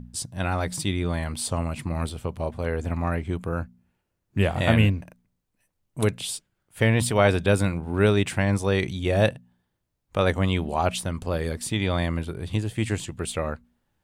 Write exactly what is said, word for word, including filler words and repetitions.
and I like CeeDee Lamb so much more as a football player than Amari Cooper. Yeah, and, I mean, which fantasy wise, it doesn't really translate yet. But like when you watch them play, like CeeDee Lamb is he's a future superstar.